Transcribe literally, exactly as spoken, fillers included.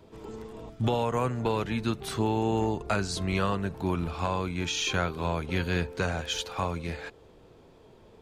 باران بارید و تو از میان گلهای شقایق دشتهای